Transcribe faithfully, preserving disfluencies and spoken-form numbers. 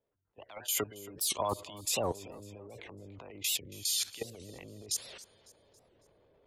The attributes are detailed in the recommendations given in this